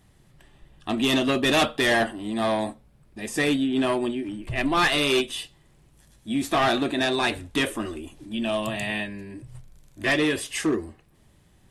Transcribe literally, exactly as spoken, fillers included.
I'm getting a little bit up there. You know, they say, you know, when you, at my age, you start looking at life differently, you know, and that is true.